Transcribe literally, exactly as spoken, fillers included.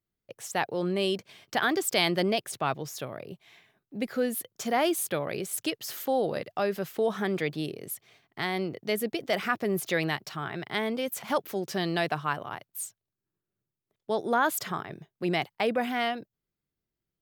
that we'll need to understand the next Bible story, because today's story skips forward over four hundred years, and there's a bit that happens during that time, and it's helpful to know the highlights. Well, last time we met Abraham